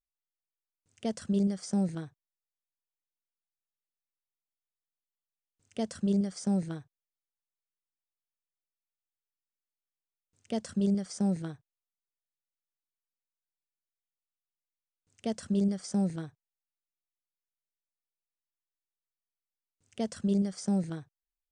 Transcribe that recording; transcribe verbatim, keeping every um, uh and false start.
quatre mille neuf cent vingt. quatre mille neuf cent vingt. quatre mille neuf cent vingt. quatre mille neuf cent vingt. quatre mille neuf cent vingt.